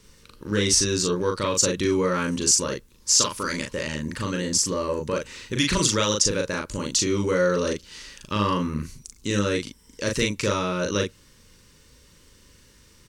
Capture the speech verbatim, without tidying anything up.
races or workouts I do where I'm just like suffering at the end, coming in slow, but it becomes relative at that point too, where like, um, you know, like I think uh, like